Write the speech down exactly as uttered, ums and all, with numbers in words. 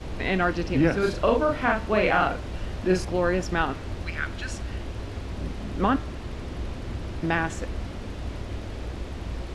in Argentina. Yes. So it's over halfway up this glorious mountain. We have just mon- massive.